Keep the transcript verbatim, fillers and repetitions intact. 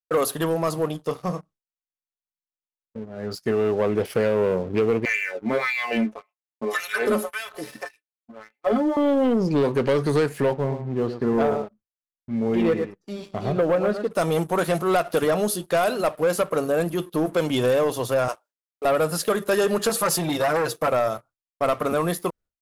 Pero escribo más bonito. Yo escribo igual de feo. Yo creo que bueno, no miento. Lo que pasa es que soy flojo. Yo escribo ah, muy... Y, y, y lo bueno es que también, por ejemplo, la teoría musical la puedes aprender en YouTube, en videos. O sea, la verdad es que ahorita ya hay muchas facilidades para, para aprender un instrumento.